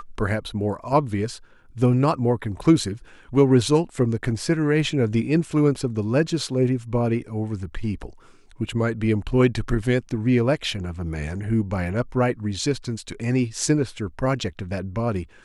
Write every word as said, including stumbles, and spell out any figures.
perhaps more obvious, though not more conclusive, will result from the consideration of the influence of the legislative body over the people, which might be employed to prevent the re-election of a man who, by an upright resistance to any sinister project of that body,